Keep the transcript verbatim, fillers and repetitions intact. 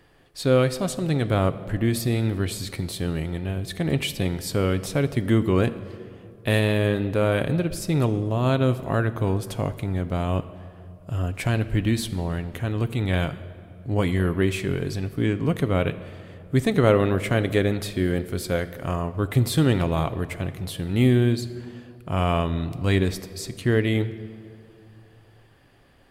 So I saw something about producing versus consuming, and uh, it's kind of interesting. So I decided to Google it, and I uh, ended up seeing a lot of articles talking about uh, trying to produce more and kind of looking at what your ratio is. And if we look about it, we think about it when we're trying to get into InfoSec, uh, we're consuming a lot. We're trying to consume news, um, latest security,